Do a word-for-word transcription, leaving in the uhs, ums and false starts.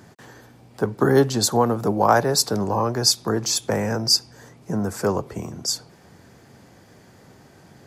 The bridge is one of the widest and longest bridge spans in the Philippines.